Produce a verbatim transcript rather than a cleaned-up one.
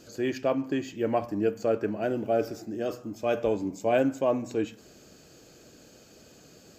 Seestammtisch. Ihr macht ihn jetzt seit dem einunddreißigsten ersten zweitausendzweiundzwanzig.